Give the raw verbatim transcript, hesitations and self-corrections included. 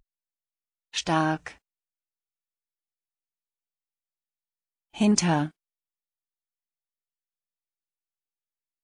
Stark. Hinter.